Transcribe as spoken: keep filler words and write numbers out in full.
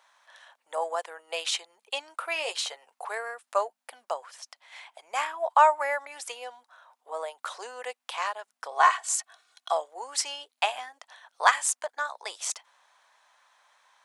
No other nation in creation queerer folk can boast, and now our rare museum will include a cat of glass, a woozy, and, last but not least,